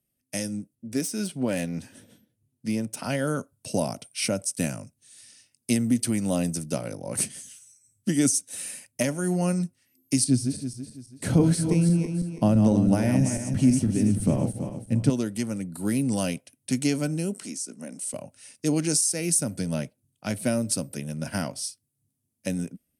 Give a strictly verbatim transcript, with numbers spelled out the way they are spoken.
And this is when the entire plot shuts down in between lines of dialogue. Because everyone is just, just, just, just coasting on the last piece of info until they're given a green light to give a new piece of info. They will just say something like, I found something in the house. And